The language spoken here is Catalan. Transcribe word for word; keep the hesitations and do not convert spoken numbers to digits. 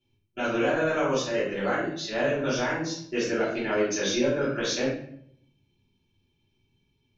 La durada de la bossa de treball serà de dos anys des de la finalització del present.